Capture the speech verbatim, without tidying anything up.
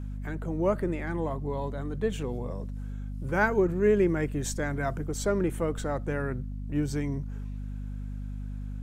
and can work in the analog world and the digital world. That would really make you stand out, because so many folks out there are using